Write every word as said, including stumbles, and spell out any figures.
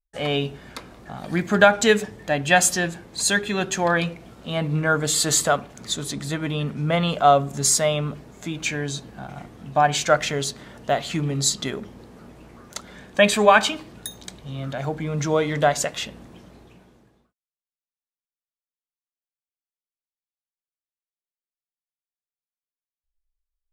A uh, reproductive, digestive, circulatory, and nervous system. So it's exhibiting many of the same features, uh, body structures that humans do. Thanks for watching, and I hope you enjoy your dissection.